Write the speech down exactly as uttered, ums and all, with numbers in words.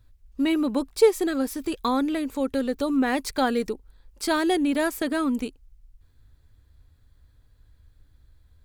మేము బుక్ చేసిన వసతి ఆన్లైన్ ఫోటోలతో మ్యాచ్ కాలేదు, చాలా నిరాశగా ఉంది.